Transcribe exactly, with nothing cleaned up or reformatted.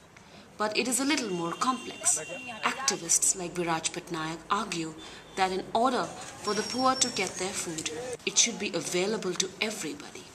But it is a little more complex. Activists like Viraj Patnaik argue that in order for the poor to get their food, it should be available to everybody.